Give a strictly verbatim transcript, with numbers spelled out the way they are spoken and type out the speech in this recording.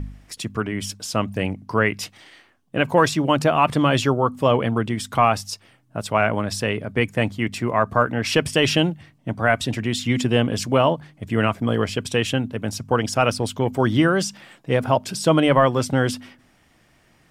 to produce something great. And of course, you want to optimize your workflow and reduce costs. That's why I want to say a big thank you to our partner, ShipStation, and perhaps introduce you to them as well. If you're not familiar with ShipStation, they've been supporting Side Hustle School for years. They have helped so many of our listeners.